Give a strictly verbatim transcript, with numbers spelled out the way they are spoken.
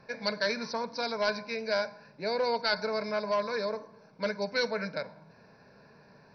మనకు ఐదు సంవత్సరాల రాజకీయంగా ఎవరో ఒక అగ్రవర్ణాల వాళ్ళు ఎవరో మనకు ఉపయోగపడి ఉంటారు.